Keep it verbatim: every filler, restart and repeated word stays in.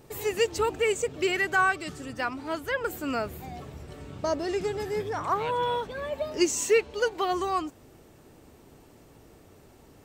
Sizi çok değişik bir yere daha götüreceğim. Hazır mısınız? Evet. Bak böyle görünüyor. Aa, ışıklı balon.